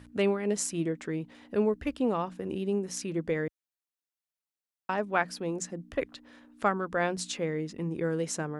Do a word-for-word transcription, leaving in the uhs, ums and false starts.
They were in a cedar tree and were picking off and eating the cedar berries. Five waxwings had picked Farmer Brown's cherries in the early summer.